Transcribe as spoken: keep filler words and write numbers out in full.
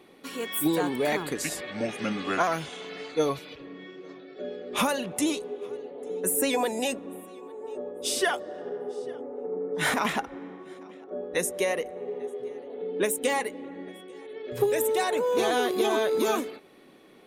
B M Records. Movement Records. Uh, yo. Holiday. I see you, my nigga. Shut. Let's get it. Let's get it. Let's get it. Yeah, yeah, yeah.